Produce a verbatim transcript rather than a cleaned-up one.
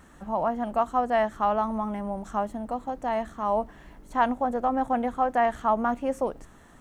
เพราะว่าฉันก็เข้าใจเขาลองมองในมุมเขาฉันก็เข้าใจเขาฉันควรจะต้องเป็นคนที่เข้าใจเขามากที่สุด